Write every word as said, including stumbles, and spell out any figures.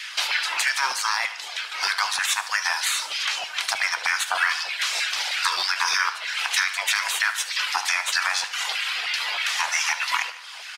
Truth outside, my goals are simply this: to be the best friend. Not only to have attacking Jack steps, but the X Division. And the hit point.